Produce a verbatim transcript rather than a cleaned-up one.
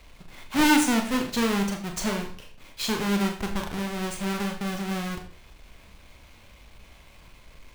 "Here's a fruit giant of a Turk," she ordered the butler as he opened the window.